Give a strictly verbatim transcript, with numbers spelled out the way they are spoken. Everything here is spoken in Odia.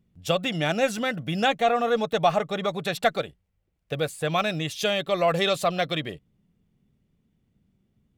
ଯଦି ମ୍ୟାନେଜମେଣ୍ଟ ବିନା କାରଣରେ ମୋତେ ବାହାର କରିବାକୁ ଚେଷ୍ଟା କରେ, ତେବେ ସେମାନେ ନିଶ୍ଚୟ ଏକ ଲଢ଼େଇର ସାମ୍ନା କରିବେ।